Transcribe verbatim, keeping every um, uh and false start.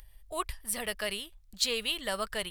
उठ झडकरी जेवी लवकरी।